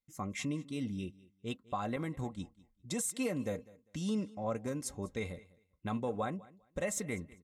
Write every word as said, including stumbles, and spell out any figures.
Functioning के लिए एक पार्लियामेंट होगी जिसके अंदर तीन ऑर्गन्स होते हैं। Number one, president,